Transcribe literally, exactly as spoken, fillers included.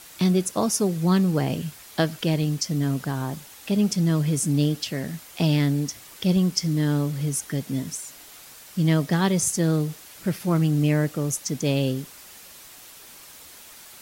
And it's also one way of getting to know God, getting to know His nature and getting to know His goodness. You know, God is still performing miracles today.